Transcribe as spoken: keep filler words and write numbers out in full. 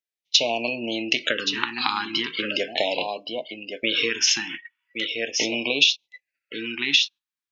channel നീന്തിക്കടന്ന ആദ്യ ഇന്ത്യക്കാരൻ ആദ്യ India Mihir Sen Mihir English English